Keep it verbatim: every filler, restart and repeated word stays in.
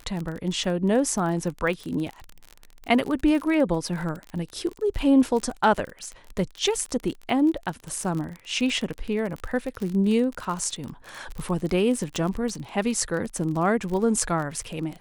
September and showed no signs of breaking yet, and it would be agreeable to her and acutely painful to others that just at the end of the summer she should appear in a perfectly new costume before the days of jumpers and heavy skirts and large woolen scarves came in.